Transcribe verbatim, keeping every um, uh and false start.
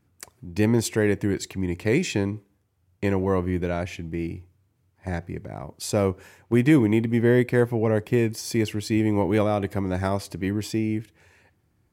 demonstrated through its communication in a worldview that I should be happy about. So we do. We need to be very careful what our kids see us receiving, what we allow to come in the house to be received.